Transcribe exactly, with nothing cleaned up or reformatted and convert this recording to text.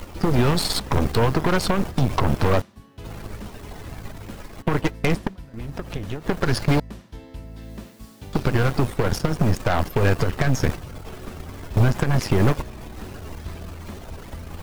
tu Dios con todo tu corazón y con toda. Porque este mandamiento que yo te prescribo superior a tus fuerzas ni está fuera de tu alcance. No está en el cielo,